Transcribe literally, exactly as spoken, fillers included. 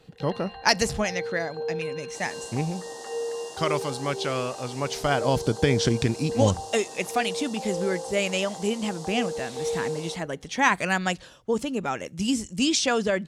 Okay. At this point in their career, I mean, it makes sense. Mm-hmm. Cut off as much uh, as much fat off the thing so you can eat well, more. It's funny too because we were saying they don't, they didn't have a band with them this time. They just had like the track, and I'm like, well, think about it. These these shows are